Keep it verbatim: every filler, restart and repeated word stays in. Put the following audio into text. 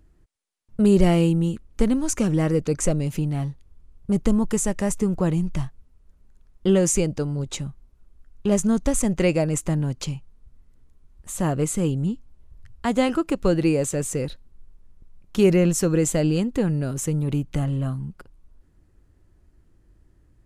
Mira, Amy, tenemos que hablar de tu examen final. Me temo que sacaste un cuarenta. Lo siento mucho. Las notas se entregan esta noche. ¿Sabes, Amy? Hay algo que podrías hacer. ¿Quiere el sobresaliente o no, señorita Long?